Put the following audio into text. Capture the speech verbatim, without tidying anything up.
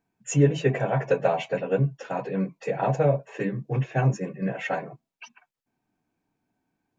Zierliche Charakterdarstellerin trat im Theater, Film und Fernsehen in Erscheinung.